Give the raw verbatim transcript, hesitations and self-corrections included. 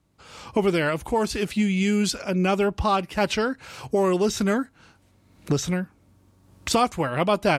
over there. Of course, if you use another podcatcher or a listener, listener software, how about that?